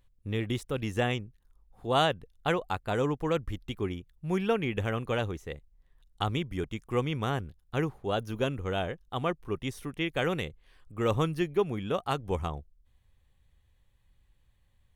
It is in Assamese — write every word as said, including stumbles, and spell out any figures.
নিৰ্দিষ্ট ডিজাইন, সোৱাদ আৰু আকাৰৰ ওপৰত ভিত্তি কৰি মূল্য নিৰ্ধাৰণ কৰা হৈছে। আমি ব্যতিক্ৰমী মান আৰু সোৱাদ যোগান ধৰাৰ আমাৰ প্ৰতিশ্ৰুতিৰ কাৰণে গ্ৰহণযোগ্য মূল্য আগবঢ়াওঁ।